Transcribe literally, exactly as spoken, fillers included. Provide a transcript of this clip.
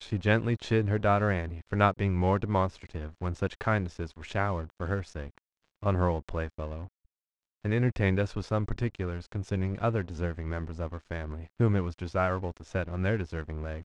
She gently chid her daughter Annie for not being more demonstrative when such kindnesses were showered for her sake on her old playfellow, and entertained us with some particulars concerning other deserving members of her family, whom it was desirable to set on their deserving legs.